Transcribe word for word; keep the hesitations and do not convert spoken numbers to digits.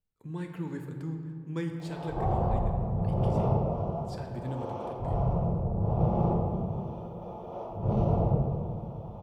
Microwave ꯑꯗꯨ ꯃꯩ ꯆꯥꯛꯂꯛꯀꯅꯤ ꯍꯥꯏꯅ ꯑꯩ ꯀꯤꯖꯩ꯫ ꯆꯥꯟꯕꯤꯗꯨꯅ ꯃꯗꯨ ꯃꯨꯊꯠꯄꯤꯌꯨ꯫